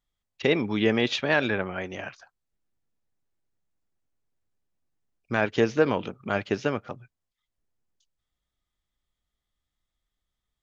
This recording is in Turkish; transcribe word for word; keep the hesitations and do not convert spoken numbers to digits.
Şey mi bu, yeme içme yerleri mi aynı yerde? Merkezde mi oluyor? Merkezde mi kalıyor?